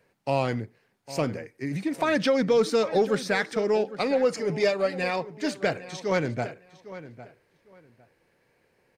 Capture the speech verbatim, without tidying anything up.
on Sunday. If you can find a Joey Bosa over sack total, I don't know what it's going to be at right now. Just bet it. Just go ahead and bet it. Just go ahead and bet it.